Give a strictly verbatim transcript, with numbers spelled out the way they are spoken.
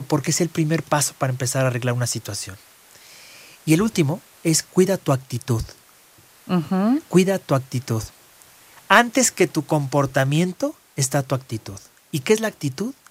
porque es el primer paso para empezar a arreglar una situación. Y el último es cuida tu actitud. Uh-huh. Cuida tu actitud. Antes que tu comportamiento está tu actitud. ¿Y qué es la actitud?